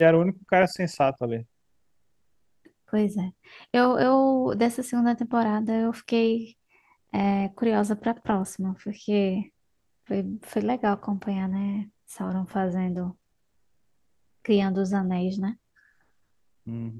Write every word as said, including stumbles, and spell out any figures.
era o único cara sensato ali. Pois é. Eu, eu, dessa segunda temporada, eu fiquei é, curiosa para a próxima, porque foi, foi legal acompanhar, né? Sauron fazendo, criando os anéis, né?